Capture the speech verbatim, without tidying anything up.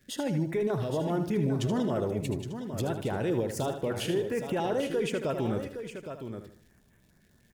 શા યુકેના હવામાનથી મૂંઝવણમાં રહું છું, જ્યાં ક્યારે વરસાદ પડશે તે ક્યારેય કહી શકાતું નથી.